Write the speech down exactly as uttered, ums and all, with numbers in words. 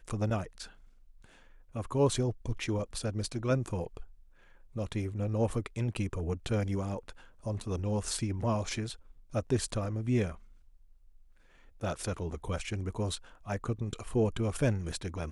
for the night. "Of course he'll put you up," said Mister Glenthorpe. "Not even a Norfolk innkeeper would turn you out onto the North Sea marshes at this time of year." That settled the question, because I couldn't afford to offend Mister Glenthorpe.